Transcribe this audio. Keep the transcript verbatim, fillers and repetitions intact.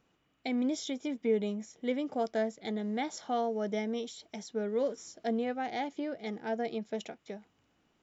administrative buildings living quarters and a mess hall were damaged as were roads a nearby airfield and other infrastructure